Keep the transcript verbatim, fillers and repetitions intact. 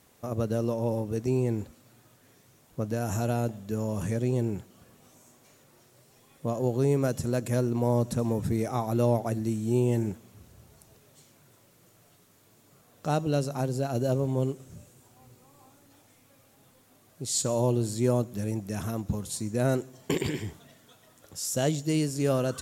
أبد العابدين ودهر الداهرين وأقيمت لك الماتم في أعلى علیین. قبل از عرض ادبمون این سوال زیاد در این دهم پرسیدن. سجده زیارت